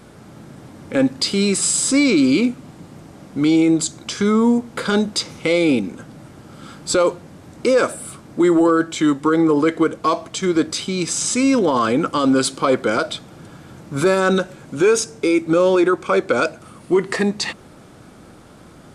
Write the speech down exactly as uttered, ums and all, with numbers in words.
And T C means to contain. So if we were to bring the liquid up to the T C line on this pipette, then this eight milliliter pipette would contain